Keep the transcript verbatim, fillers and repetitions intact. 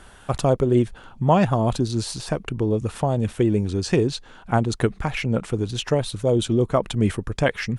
But I believe my heart is as susceptible of the finer feelings as his, and as compassionate for the distress of those who look up to me for protection,